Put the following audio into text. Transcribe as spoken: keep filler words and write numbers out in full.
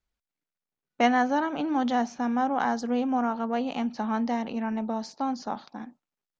به نظرم این مجسمه رو از روی مراقبای امتحان در ایران باستان ساختن